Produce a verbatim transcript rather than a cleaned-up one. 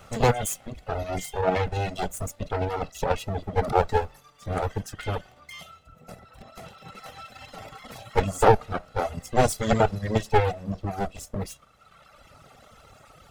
Mehrere Speedruns, weil die letzten Speedrun noch zu euch mit dem Auto zum Auto zu knapp. Weil die sau knapp waren. Zumindest für jemanden wie mich, der nicht mehr wirklich nicht